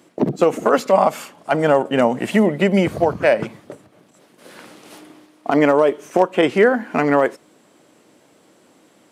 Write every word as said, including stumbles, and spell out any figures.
So first off, I'm going to, you know, if you would give me four K, I'm going to write four K here, and I'm going to write